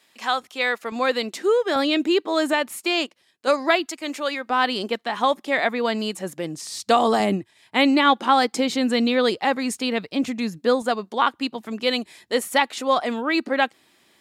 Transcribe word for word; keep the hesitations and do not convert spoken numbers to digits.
Healthcare for more than two billion people is at stake. The right to control your body and get the healthcare everyone needs has been stolen. And now politicians in nearly every state have introduced bills that would block people from getting the sexual and reproductive